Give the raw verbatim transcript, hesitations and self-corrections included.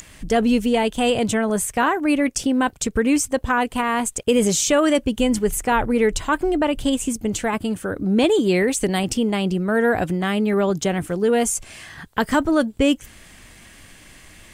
W V I K and journalist Scott Reeder team up to produce the podcast. It is a show that begins with Scott Reeder talking about a case he's been tracking for many years, the nineteen ninety murder of nine-year-old Jennifer Lewis. A couple of big